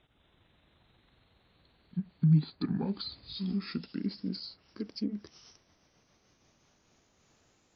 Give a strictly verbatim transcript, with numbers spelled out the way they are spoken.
Мистер Макс слушает песни с картинкой.